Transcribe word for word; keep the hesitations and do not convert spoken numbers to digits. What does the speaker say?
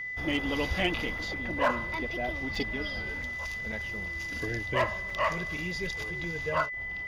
made little pancakes. You come down and get that. What's it good? An extra one. What do you think? Would it be easiest if we do the demo?